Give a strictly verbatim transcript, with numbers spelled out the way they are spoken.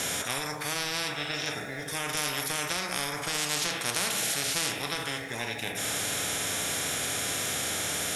Avrupa'ya gidecek, yukarıdan yukarıdan Avrupa'ya inecek kadar şey, o da büyük bir hareket.